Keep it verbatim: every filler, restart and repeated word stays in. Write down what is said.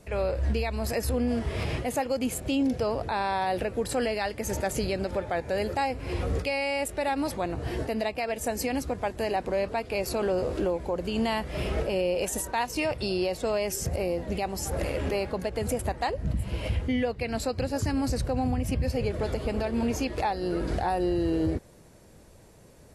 Pero, digamos, es un es algo distinto al recurso legal que se está siguiendo por parte del T A E. ¿Qué esperamos? Bueno, tendrá que haber sanciones por parte de la Proepa, que eso lo, lo coordina eh, ese espacio, y eso es, eh, digamos, de, de competencia estatal. Lo que nosotros hacemos es, como municipio, seguir protegiendo al municipio, al... al